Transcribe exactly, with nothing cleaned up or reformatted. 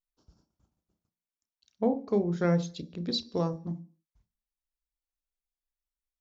окко ужастики бесплатно